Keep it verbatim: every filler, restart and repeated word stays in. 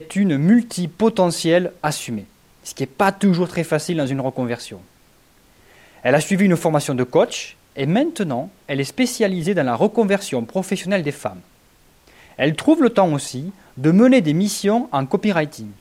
une multipotentielle assumée, ce qui n'est pas toujours très facile dans une reconversion. Elle a suivi une formation de coach et maintenant, elle est spécialisée dans la reconversion professionnelle des femmes. Elle trouve le temps aussi de mener des missions en copywriting.